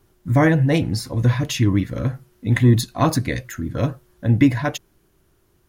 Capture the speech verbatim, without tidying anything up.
Variant names of the Hatchie River include Altaget River and Big Hatchie.